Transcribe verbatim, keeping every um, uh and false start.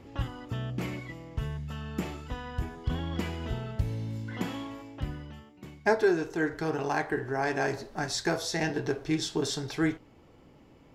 After the third coat of lacquer dried, I, I scuff sanded the piece with some three